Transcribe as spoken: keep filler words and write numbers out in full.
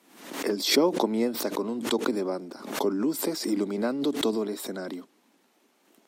El show comienza con un toque de banda, con luces iluminando todo el escenario.